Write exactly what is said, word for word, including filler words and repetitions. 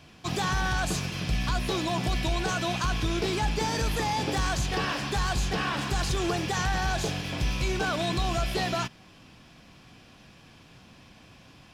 明日のことなどあくび上げるぜ。ダッシュダッシュダッシュウェンダッシュ、今を逃せば